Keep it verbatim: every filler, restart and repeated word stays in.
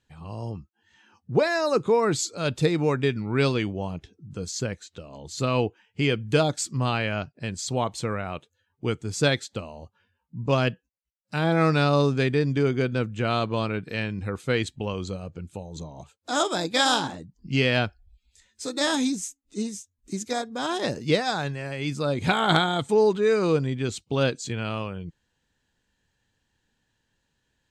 home. Well, of course, uh, Tabor didn't really want the sex doll, so he abducts Maya and swaps her out with the sex doll. But I don't know, they didn't do a good enough job on it, and her face blows up and falls off. Oh my God! Yeah. So now he's he's he's got Maya. Yeah, and uh, he's like, "Ha ha, fooled you," and he just splits, you know, and.